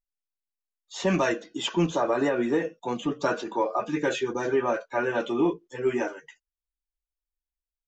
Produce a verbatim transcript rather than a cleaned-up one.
Zenbait hizkuntza-baliabide kontsultatzeko aplikazio berri bat kaleratu du elhuyarrek.